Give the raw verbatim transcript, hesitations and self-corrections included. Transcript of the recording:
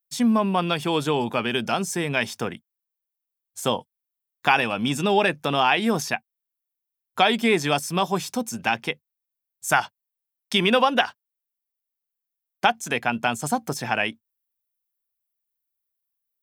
自信満々な表情を浮かべる男性が一人。そう、彼は水のウォレットの愛用者。会計時はスマホ一つだけ。さあ、君の番だ。タッチで簡単、ささっと支払い。